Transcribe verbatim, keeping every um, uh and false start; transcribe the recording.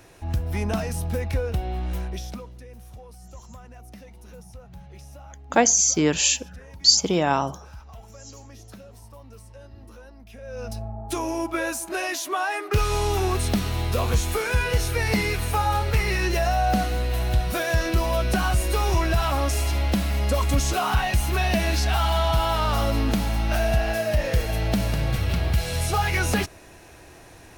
Wie ein Eispickel. Ich schluck den Frust, doch mein Herz kriegt Risse. Ich sag Кассирша. Сериал. Auch wenn du mich triffst und es innen drin killt. Du bist nicht mein Blut, doch ich fühl dich wie Familie. Will nur, dass du lachst, doch du schreist mich an. Ey. Zwei Gesichter.